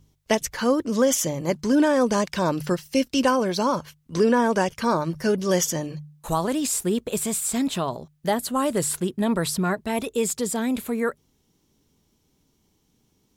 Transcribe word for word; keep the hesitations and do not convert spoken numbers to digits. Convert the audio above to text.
That's code LISTEN at Blue Nile dot com for fifty dollars off. Blue Nile dot com, code LISTEN. Quality sleep is essential. That's why the Sleep Number Smart Bed is designed for your